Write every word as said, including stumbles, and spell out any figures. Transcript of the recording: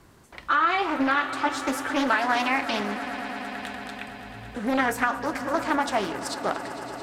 I have not touched this cream eyeliner in who knows how. Look, look how much I used. Look.